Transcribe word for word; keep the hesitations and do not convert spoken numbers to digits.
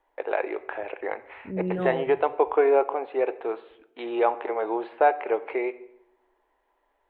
Eladio Carrión. Este año No. yo tampoco he ido a conciertos y aunque me gusta, creo que